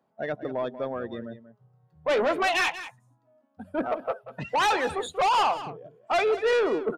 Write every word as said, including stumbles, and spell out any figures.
I got the log, don't worry, gamer. Wait, where's my axe? Oh. Wow, you're so strong! How do you do?